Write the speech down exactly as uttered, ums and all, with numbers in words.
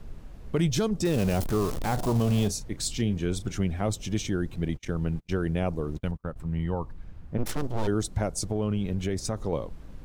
But he jumped in after acrimonious exchanges between House Judiciary Committee Chairman Jerry Nadler, the Democrat from New York, and Trump lawyers Pat Cipollone and Jay Sekulow.